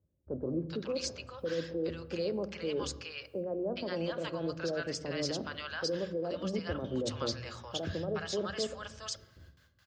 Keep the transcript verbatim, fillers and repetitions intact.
turístico, pero que creemos que en alianza con otras grandes ciudades españolas podemos llegar mucho más lejos para sumar esfuerzos